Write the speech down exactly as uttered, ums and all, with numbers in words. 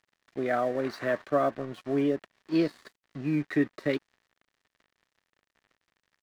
we always have problems with. If you could take